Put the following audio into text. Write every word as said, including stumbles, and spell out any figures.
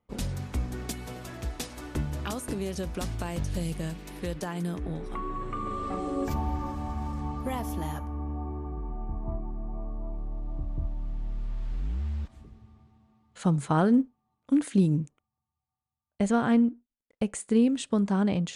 Ausgewählte Blogbeiträge für deine Ohren. RefLab. Vom Fallen und Fliegen. Es war eine extrem spontane Entscheidung.